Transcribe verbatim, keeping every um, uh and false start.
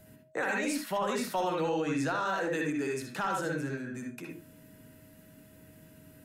You know, and he's, fo- he's following all his, uh, his cousins and